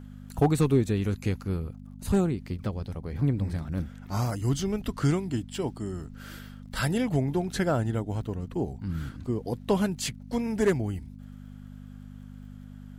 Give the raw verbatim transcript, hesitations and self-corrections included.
거기서도 이제 이렇게 그 서열이 이렇게 있다고 하더라고요. 형님 동생 하는. 아 요즘은 또 그런 게 있죠. 그 단일 공동체가 아니라고 하더라도 음. 그 어떠한 직군들의 모임.